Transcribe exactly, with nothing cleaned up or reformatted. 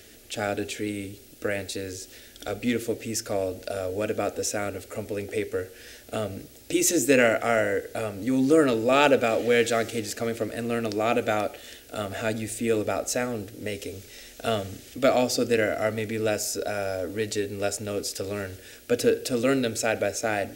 Child of Tree Branches, a beautiful piece called uh, What About the Sound of Crumpling Paper. Um, pieces that are, are um, you'll learn a lot about where John Cage is coming from and learn a lot about um, how you feel about sound making. Um, but also that are, are maybe less uh, rigid and less notes to learn, but to, to learn them side by side.